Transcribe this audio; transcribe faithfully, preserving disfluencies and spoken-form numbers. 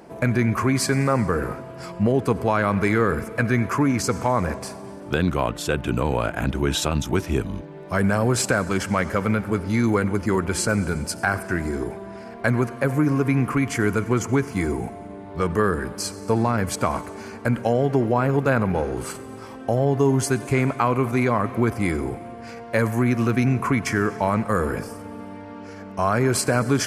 and increase in number. Multiply on the earth and increase upon it. Then God said to Noah and to his sons with him, I now establish my covenant with you and with your descendants after you, and with every living creature that was with you, the birds, the livestock, and all the wild animals, all those that came out of the ark with you, every living creature on earth. I establish